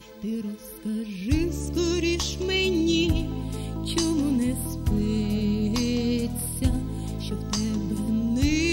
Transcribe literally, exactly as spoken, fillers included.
Ти розкажи скоріш мені, чому не спиться, що в тебе